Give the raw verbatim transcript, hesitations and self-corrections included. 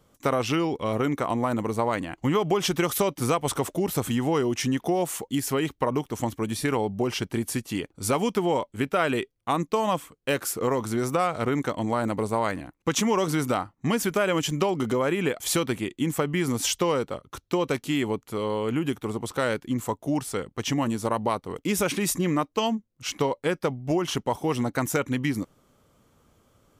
сторожил рынка онлайн-образования. У него больше трехсот запусков курсов, его и учеников, и своих продуктов он спродюсировал больше тридцати. Зовут его Виталий Антонов, экс-рок-звезда рынка онлайн-образования. Почему рок-звезда? Мы с Виталием очень долго говорили, все-таки инфобизнес, что это? Кто такие вот э, люди, которые запускают инфокурсы, почему они зарабатывают? И сошлись с ним на том, что это больше похоже на концертный бизнес.